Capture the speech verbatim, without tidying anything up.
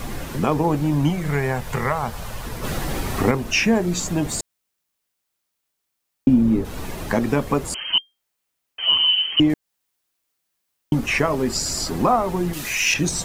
на лоне мира и отрад промчались навсегда, когда под венчалась славою счастья.